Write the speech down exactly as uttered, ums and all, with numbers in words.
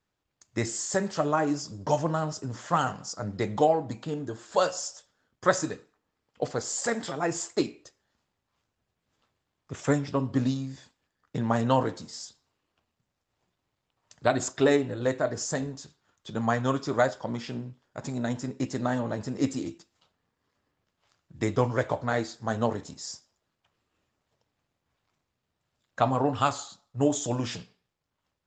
They centralized governance in France, and de Gaulle became the first president of a centralized state. The French don't believe in minorities. That is clear in a letter they sent to the Minority Rights Commission, I think in nineteen eighty-nine or nineteen eighty-eight. They don't recognize minorities. Cameroon has no solution